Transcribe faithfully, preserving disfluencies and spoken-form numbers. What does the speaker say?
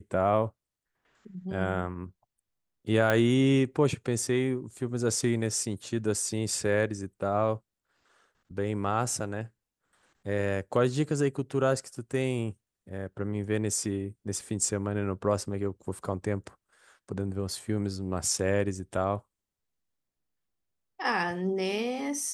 e tal. Uhum. Ahn, e aí, poxa, pensei filmes assim, nesse sentido, assim, séries e tal, bem massa, né? É, quais dicas aí culturais que tu tem é, para mim ver nesse, nesse fim de semana e no próximo, aí que eu vou ficar um tempo podendo ver uns filmes, umas séries e tal? Ah, nesse